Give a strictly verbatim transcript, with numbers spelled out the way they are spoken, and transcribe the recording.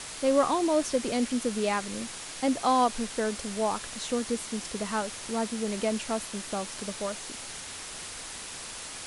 They were almost at the entrance of the avenue, and all preferred to walk the short distance to the house rather than again trust themselves to the horses.